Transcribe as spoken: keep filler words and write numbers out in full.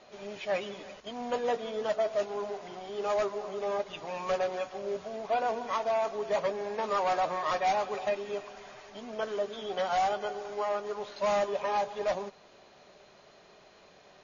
في شيء إن الذين فتنوا المؤمنين والمؤمنات ثم لم يتوبوا فلهم عذاب جهنم ولهم عذاب الحريق إن الذين آمنوا وعملوا الصالحات لهم